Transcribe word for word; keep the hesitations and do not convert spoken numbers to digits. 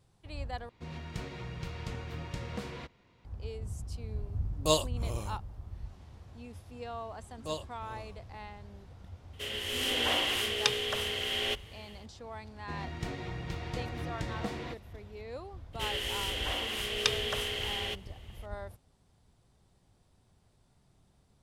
That is to oh. clean it up. You feel a sense oh. of pride and in ensuring that things are not only good for you, but um, for and for